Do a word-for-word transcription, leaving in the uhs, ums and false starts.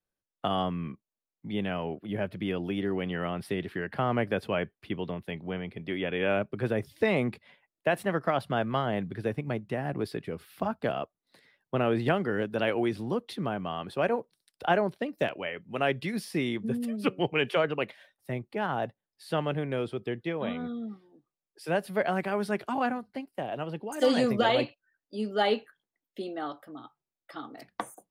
Um, you know, you have to be a leader when you're on stage if you're a comic. That's why people don't think women can do yada yada. Because I think that's never crossed my mind, because I think my dad was such a fuck up when I was younger that I always looked to my mom. So I don't I don't think that way. When I do see that mm. there's a woman in charge, I'm like, thank God, someone who knows what they're doing. Oh. So that's very, like, I was like, oh, I don't think that. And I was like, why so don't I think like, that? Like, you like female com comics?